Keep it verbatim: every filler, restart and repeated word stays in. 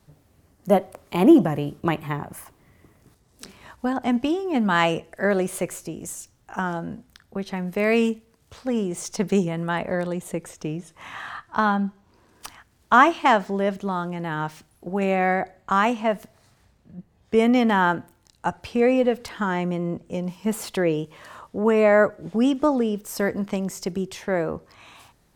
that anybody might have. Well, and being in my early sixties, um, which I'm very pleased to be in my early sixties, um, I have lived long enough where I have been in a, a period of time in, in history where we believed certain things to be true.